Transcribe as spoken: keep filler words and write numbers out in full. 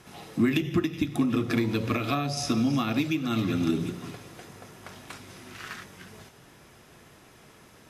வெளிப்படுத்தி கொண்டிருக்கிற இந்த பிரகாசமும் அறிவினால் வந்தது.